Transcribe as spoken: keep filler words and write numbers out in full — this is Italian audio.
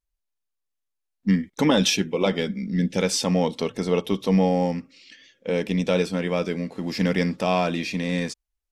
Mm. Com'è il cibo là che mi interessa molto, perché soprattutto mo, eh, che in Italia sono arrivate comunque cucine orientali, cinesi.